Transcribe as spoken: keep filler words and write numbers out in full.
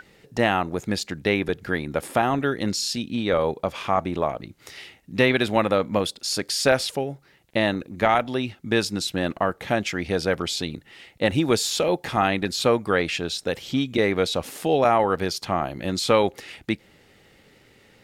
down with Mister David Green, the founder and C E O of Hobby Lobby. David is one of the most successful and godly businessmen our country has ever seen. And he was so kind and so gracious that he gave us a full hour of his time. And so, because